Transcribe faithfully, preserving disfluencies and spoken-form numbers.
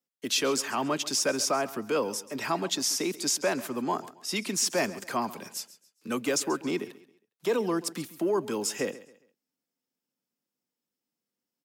It shows how much to set aside for bills and how much is safe to spend for the month, so you can spend with confidence. No guesswork needed. Get alerts before bills hit.